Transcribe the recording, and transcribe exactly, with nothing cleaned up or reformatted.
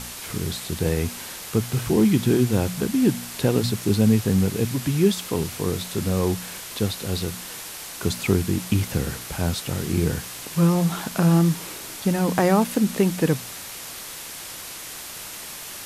for us today. But before you do that, maybe you'd tell us if there's anything that it would be useful for us to know just as it goes through the ether past our ear. Well, um, you know, I often think that a